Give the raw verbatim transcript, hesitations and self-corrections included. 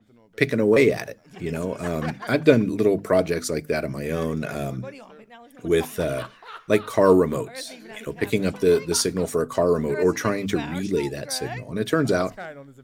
picking away at it. You know, um, I've done little projects like that on my own um, with uh, like car remotes, you know, picking up the, the signal for a car remote or trying to relay that signal. And it turns out